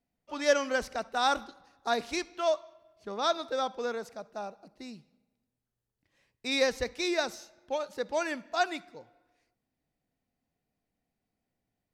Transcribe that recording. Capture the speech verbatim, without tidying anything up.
pudieron rescatar a Egipto, Jehová no te va a poder rescatar a ti. Y Ezequías se pone en pánico.